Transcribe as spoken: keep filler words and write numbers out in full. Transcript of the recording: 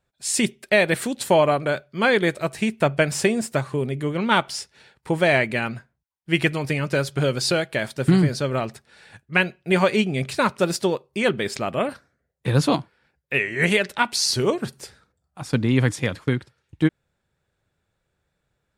Sitt, är det fortfarande möjligt att hitta bensinstation i Google Maps på vägen? Vilket någonting jag inte ens behöver söka efter för mm. det finns överallt. Men ni har ingen knapp där det står elbilsladdare. Är det så? Det är ju helt absurt. Alltså det är ju faktiskt helt sjukt. Du...